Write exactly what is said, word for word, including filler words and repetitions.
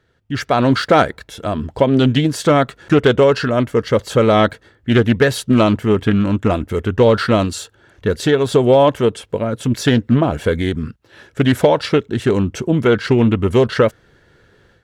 Die Spannung steigt. Am kommenden Dienstag kürt der Deutsche Landwirtschaftsverlag wieder die besten Landwirtinnen und Landwirte Deutschlands. Der Ceres Award wird bereits zum zehnten Mal vergeben. Für die fortschrittliche und umweltschonende Bewirtschaftung